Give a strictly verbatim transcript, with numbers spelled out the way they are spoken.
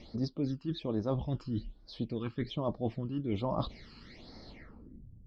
Dispositif sur les apprentis, suite aux réflexions approfondies de Jean Arthuis.